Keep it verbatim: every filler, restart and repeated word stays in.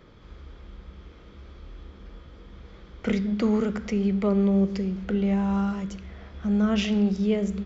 придурок ты ебанутый блядь она же не ест